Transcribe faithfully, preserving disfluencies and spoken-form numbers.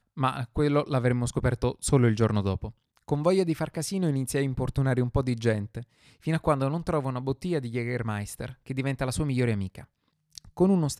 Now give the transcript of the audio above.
ma quello l'avremmo scoperto solo il giorno dopo. Con voglia di far casino iniziai a importunare un po' di gente, fino a quando non trovo una bottiglia di Jägermeister, che diventa la sua migliore amica. Con uno